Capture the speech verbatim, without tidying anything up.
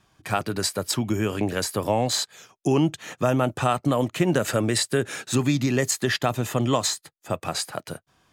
Karte des dazugehörigen Restaurants und weil man Partner und Kinder vermisste sowie die letzte Staffel von Lost verpasst hatte.